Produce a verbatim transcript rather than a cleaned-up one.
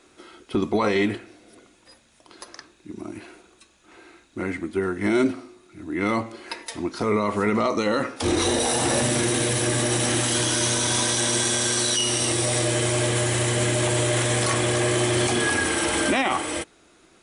to the blade. Do my measurement there again. There we go. I'm going to cut it off right about there. Now,